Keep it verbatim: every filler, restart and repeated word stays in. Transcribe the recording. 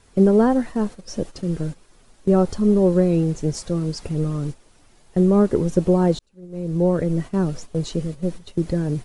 In the latter half of September, the autumnal rains and storms came on, and Margaret was obliged to remain more in the house than she had hitherto done.